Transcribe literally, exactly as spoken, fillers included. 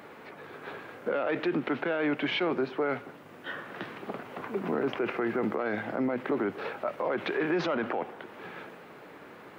Uh, I didn't prepare you to show this. Where, where is that, for example? I, I might look at it. Uh, oh, it. It is not important.